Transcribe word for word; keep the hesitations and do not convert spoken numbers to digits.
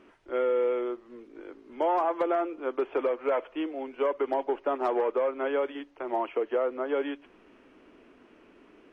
ما اولا به اصطلاح رفتیم اونجا، به ما گفتن هوادار نیارید، تماشاگر نیارید.